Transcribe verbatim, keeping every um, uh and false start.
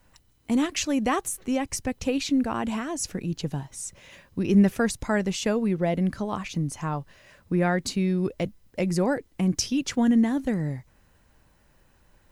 And actually, that's the expectation God has for each of us. We, in the first part of the show, we read in Colossians how we are to exhort and teach one another.